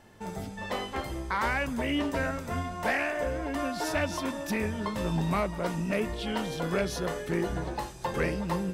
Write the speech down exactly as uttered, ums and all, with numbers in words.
I mean the bare necessities of Mother Nature's recipe. Bring